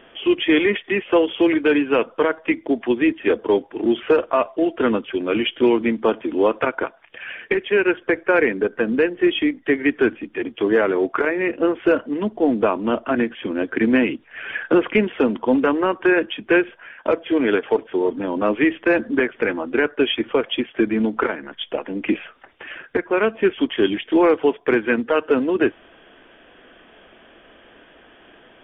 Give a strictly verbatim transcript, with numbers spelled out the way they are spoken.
Socialiștii s-au solidarizat practic cu poziția pro-rusă a ultranaționaliștilor din partidul Ataka. E cer respectarea independenței și integrității teritoriale a Ucrainei, însă nu condamnă anexiunea Crimeei. În schimb, sunt condamnate, citez, acțiunile forțelor neonaziste de extrema dreaptă și fasciste din Ucraina, citat închis. Declarația socialiștilor a fost prezentată nu de